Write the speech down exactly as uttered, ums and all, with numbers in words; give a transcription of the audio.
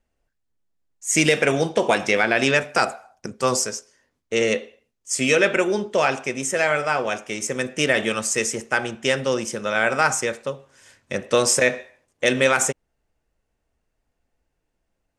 Si le pregunto cuál lleva la libertad. Entonces, eh, si yo le pregunto al que dice la verdad o al que dice mentira, yo no sé si está mintiendo o diciendo la verdad, ¿cierto? Entonces, él me va a